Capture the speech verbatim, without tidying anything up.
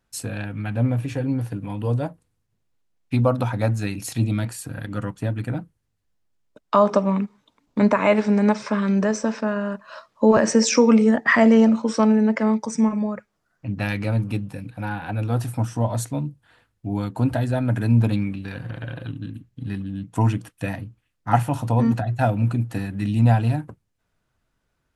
بس آه، ما دام ما فيش علم في الموضوع ده، في برضه حاجات زي ال ثري دي ماكس، آه، جربتيها قبل كده؟ اه طبعا. ما انت عارف ان انا في هندسة، فهو اساس شغلي حاليا، خصوصا ان انا كمان قسم عمارة. ده جامد جدا. انا انا دلوقتي في مشروع اصلا، وكنت عايز اعمل ريندرنج للبروجكت بتاعي. عارفه الخطوات مم. بتاعتها او ممكن تدليني عليها؟